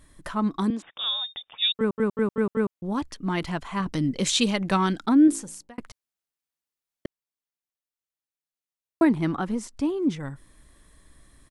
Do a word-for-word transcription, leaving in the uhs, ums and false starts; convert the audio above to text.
come unscathed. What might have happened if she had gone unsuspected? Warn him of his danger.